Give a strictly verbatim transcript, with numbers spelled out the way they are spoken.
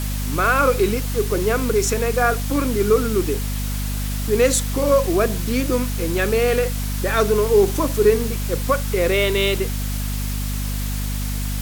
maaro e liɗɗi ko ñamri Sénégal ɓurndi lollude UNESCO waddi ɗum e ñameele ɗe aduna o fof rendi e poɗɗe reeneede